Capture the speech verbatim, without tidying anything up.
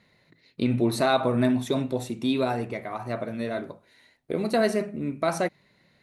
impulsada por una emoción positiva de que acabas de aprender algo. Pero muchas veces mm, pasa